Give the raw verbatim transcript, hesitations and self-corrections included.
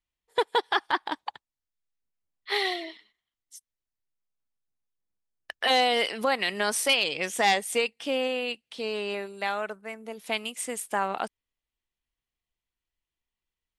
Eh, bueno, no sé, o sea, sé que, que la Orden del Fénix estaba,